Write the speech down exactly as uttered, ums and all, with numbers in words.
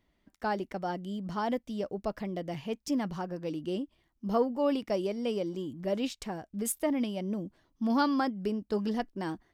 ತಾತ್ಕಾಲಿಕವಾಗಿ ಭಾರತೀಯ ಉಪಖಂಡದ ಹೆಚ್ಚಿನ ಭಾಗಗಳಿಗೆ ಭೌಗೋಳಿಕ ಎಲ್ಲೆಯಲ್ಲಿ ಗರಿಷ್ಠ ವಿಸ್ತರಣೆಯನ್ನು ಮುಹಮ್ಮದ್ ಬಿನ್ ತುಘ್ಲಕ್‌ನ